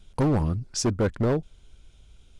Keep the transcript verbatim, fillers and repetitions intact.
"Go on," said Bechamel.